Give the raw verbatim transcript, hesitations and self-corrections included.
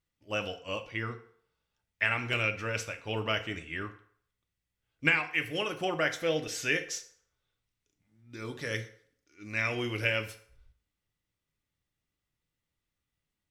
level up here, and I'm going to address that quarterback in a year. Now, if one of the quarterbacks fell to six, okay, now we would have